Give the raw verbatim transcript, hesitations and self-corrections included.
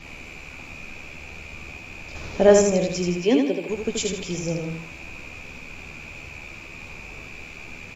Размер дивиденда группы Черкизово.